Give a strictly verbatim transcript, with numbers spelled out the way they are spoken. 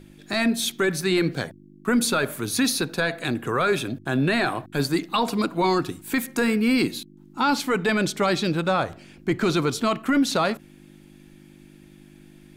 and spreads the impact. PrimSafe resists attack and corrosion and now has the ultimate warranty, fifteen years. Ask for a demonstration today, because if it's not PrimSafe,